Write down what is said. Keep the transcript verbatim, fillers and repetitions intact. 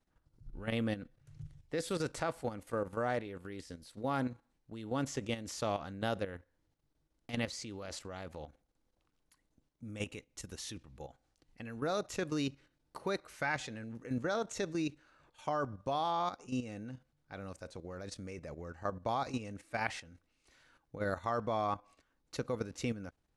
Raymond. This was a tough one for a variety of reasons. One, we once again saw another N F C West rival make it to the Super Bowl. And in relatively quick fashion, and in relatively Harbaughian, I don't know if that's a word, I just made that word, Harbaughian fashion, where Harbaugh took over the team in the